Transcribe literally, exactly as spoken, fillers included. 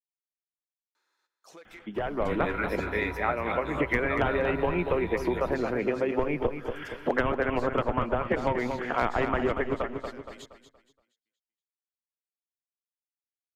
pillarlo, ¿verdad? Este, a lo mejor si se queda en el área de Bonito y se cruza en la región de Bonito, porque no tenemos otra comandancia, joven, hay mayor reclutamiento.